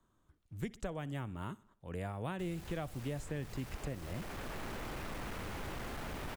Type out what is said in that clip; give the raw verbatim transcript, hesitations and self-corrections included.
Victor Wanyama, ũrĩa warĩ kĩrabu gĩa Celtic tene,